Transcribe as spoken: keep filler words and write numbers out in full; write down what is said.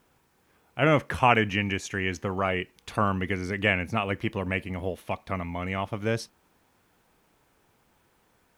I don't know if cottage industry is the right term because, again, it's not like people are making a whole fuck ton of money off of this.